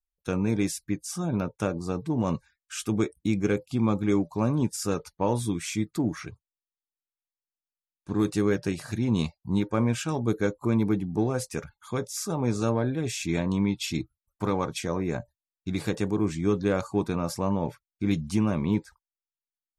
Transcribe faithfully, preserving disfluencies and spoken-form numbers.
Тоннелей специально так задуман, чтобы игроки могли уклониться от ползущей туши. Против этой хрени не помешал бы какой-нибудь бластер, хоть самый завалящий, а не мечи, проворчал я. Или хотя бы ружье для охоты на слонов, или динамит.